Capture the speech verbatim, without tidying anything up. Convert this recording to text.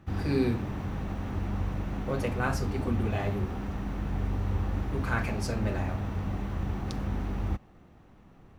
คือโปรเจกต์ล่าสุดที่คุณดูแลอยู่ลูกค้าแคนเซิลไปแล้ว